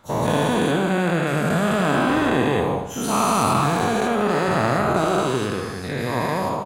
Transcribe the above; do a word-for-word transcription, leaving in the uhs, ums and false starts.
수사